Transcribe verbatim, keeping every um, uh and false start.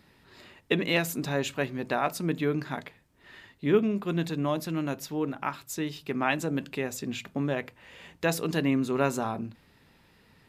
Im ersten Teil sprechen wir dazu mit Jürgen Hack. Jürgen gründete neunzehnhundertzweiundachtzig gemeinsam mit Kerstin Stromberg das Unternehmen Sodasan.